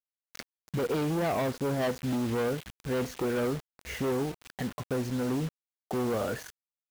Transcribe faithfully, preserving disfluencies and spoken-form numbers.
The area also has beaver, red squirrel, shrew and occasionally cougars.